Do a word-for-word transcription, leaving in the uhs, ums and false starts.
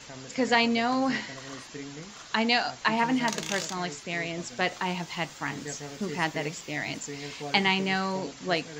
Because I know, I know, I haven't had the personal experience, but I have had friends who've had that experience. And I know, like,